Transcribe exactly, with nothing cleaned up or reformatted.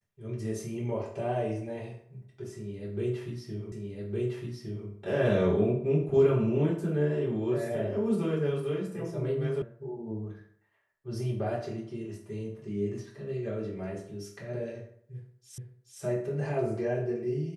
vamos dizer assim, imortais, né? Tipo assim, é bem difícil, assim, é bem difícil. É, um, um cura muito, né? E o outro tem. É, É, os dois, né? Os dois têm um principalmente mais. o, os embates ali que eles têm entre eles fica legal demais, que os caras saem todo rasgado ali.